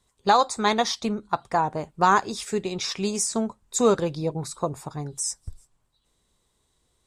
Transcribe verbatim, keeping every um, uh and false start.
Laut meiner Stimmabgabe war ich für die Entschließung zur Regierungskonferenz.